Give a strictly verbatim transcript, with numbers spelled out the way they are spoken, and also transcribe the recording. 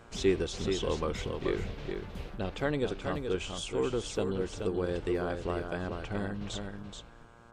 See this in the slow motion view. Now turning is accomplished sort of similar to the way the iFly vamp turns.